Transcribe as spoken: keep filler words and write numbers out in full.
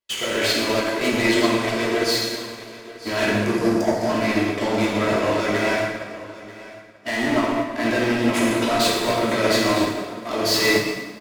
There's you know, like eight days one playlist. You know, I had a book on me and told me where I love that guy. And you know, and then you know from the classic rock guys, you know, I would say